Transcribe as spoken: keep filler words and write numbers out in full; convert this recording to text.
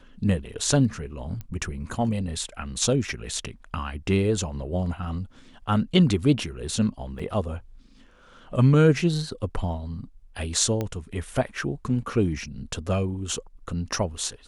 nearly a century long, between communist and socialistic ideas on the one hand and individualism on the other, emerges upon a sort of effectual conclusion to those controversies.